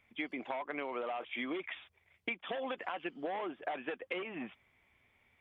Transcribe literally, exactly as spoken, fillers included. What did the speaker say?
you've been talking to over the last few weeks. He told it as it was, as it is.